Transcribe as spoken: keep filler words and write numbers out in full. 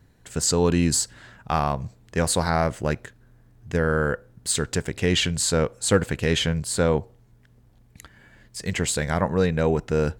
facilities. Um, they also have like their certification. So certification. So it's interesting. I don't really know what the